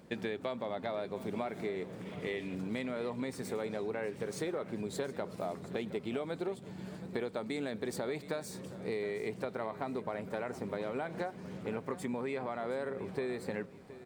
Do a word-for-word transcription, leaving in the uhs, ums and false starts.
El presidente de Pampa me acaba de confirmar que en menos de dos meses se va a inaugurar el tercero, aquí muy cerca, a veinte kilómetros, pero también la empresa Vestas eh, está trabajando para instalarse en Bahía Blanca. En los próximos días van a ver ustedes en el